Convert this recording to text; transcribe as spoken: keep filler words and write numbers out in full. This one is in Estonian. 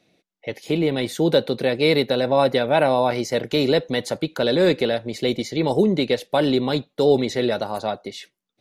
Hetk hiljem ei suudetud reageerida Levadia väravavahi Sergei Leppmetsa pikale löögile, mis leidis Rimo Hundi, kes palli Mait Toomi selja taha saatis.